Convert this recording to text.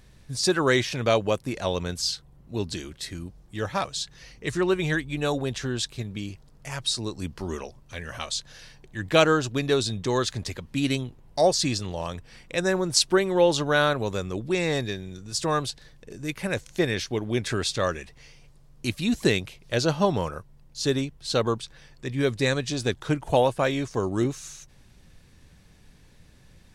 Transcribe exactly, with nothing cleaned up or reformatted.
consideration about what the elements will do to your house. If you're living here, you know winters can be absolutely brutal on your house. Your gutters, windows, and doors can take a beating all season long. And then when spring rolls around, well, then the wind and the storms, they kind of finish what winter started. If you think, as a homeowner, city, suburbs, that you have damages that could qualify you for a roof